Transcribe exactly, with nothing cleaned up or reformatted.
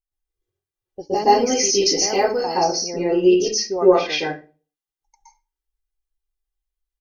The family seat is Arrowcliff House, near Leeds, Yorkshire.